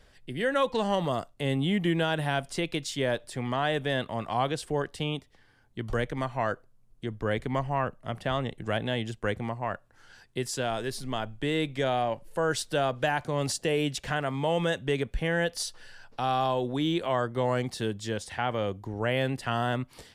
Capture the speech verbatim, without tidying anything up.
If you're in Oklahoma and you do not have tickets yet to my event on August fourteenth, you're breaking my heart. You're breaking my heart. I'm telling you, right now, you're just breaking my heart. It's uh, this is my big uh, first uh, back on stage kind of moment, big appearance. Uh, we are going to just have a grand time.